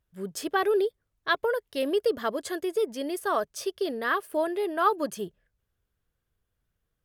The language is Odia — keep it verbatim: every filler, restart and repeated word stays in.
ବୁଝିପାରୁନି ଆପଣ କେମିତି ଭାବୁଛନ୍ତି ଯେ ଜିନିଷ ଅଛି କି ନା ଫୋନ୍‌ରେ ନ ବୁଝି!